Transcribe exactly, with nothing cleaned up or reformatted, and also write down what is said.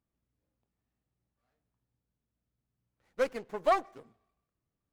They can provoke them,